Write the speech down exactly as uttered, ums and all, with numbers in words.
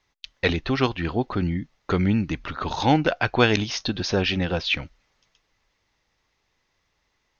Elle est aujourd'hui reconnue comme une des plus grandes aquarellistes de sa génération.